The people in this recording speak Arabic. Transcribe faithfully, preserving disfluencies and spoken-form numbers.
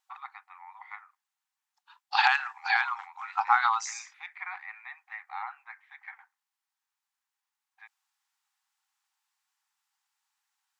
قال لك انت الموضوع حلو. حلو حلو من كل حاجة، بس الفكرة ان انت يبقى عندك فكرة